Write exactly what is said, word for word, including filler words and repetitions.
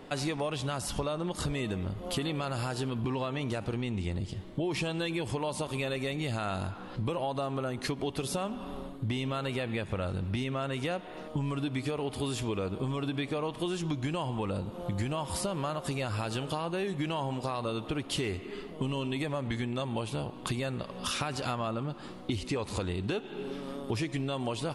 Hajga borish nasib qiladimi, qilmaydimi? Keling, meni hajimni bulg'amang, gapirmang degan ekan. Bu o'shandan keyin xulosa qilgan ekanki, ha, bir odam bilan ko'p o'tirsam, bema'ni gap gapiradi. Bema'ni gap umrni bekor o'tkazish bo'ladi. Umrni bekor o'tkazish bu gunoh bo'ladi. Gunoh qilsam, meni qilgan hajim qaqdayu, gunohim qaqda deb turib, ke, uni o'rniga men bugundan boshlab qilgan haj amalimni ehtiyot qilay deb, o'sha kundan boshlab